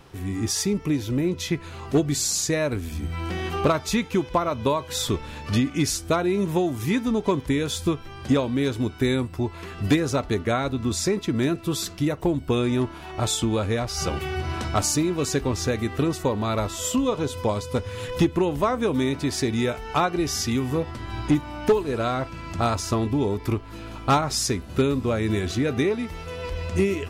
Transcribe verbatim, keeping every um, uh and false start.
e simplesmente observe. Pratique o paradoxo de estar envolvido no contexto e, ao mesmo tempo, desapegado dos sentimentos que acompanham a sua reação. Assim, você consegue transformar a sua resposta, que provavelmente seria agressiva, e tolerar a ação do outro, aceitando a energia dele e